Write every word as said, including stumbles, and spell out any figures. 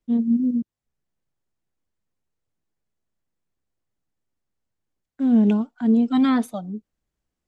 อืมเออเนาะอันนี้ก็น่าสน